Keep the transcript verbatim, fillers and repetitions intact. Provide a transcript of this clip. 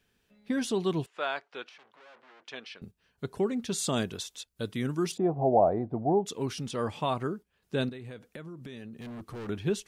Here's a little fact that should grab your attention. According to scientists at the University of Hawaii, the world's oceans are hotter than they have ever been in recorded history.